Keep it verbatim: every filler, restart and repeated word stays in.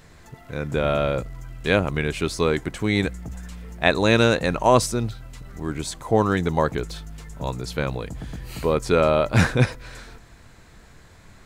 And, uh, yeah, I mean, it's just like between Atlanta and Austin, we're just cornering the market on this family. But, uh,